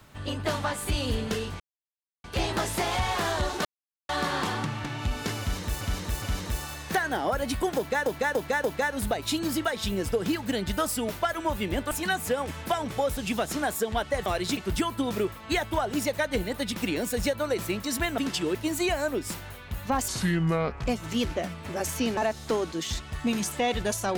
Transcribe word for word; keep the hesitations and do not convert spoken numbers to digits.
Então vacine quem você ama. Tá na hora de convocar o caro, caro, caro os baixinhos e baixinhas do Rio Grande do Sul para o movimento vacinação. Vá a um posto de vacinação até nove de outubro e atualize a caderneta de crianças e adolescentes menores de vinte e oito a quinze anos. Vacina é vida. Vacina para todos. Ministério da Saúde.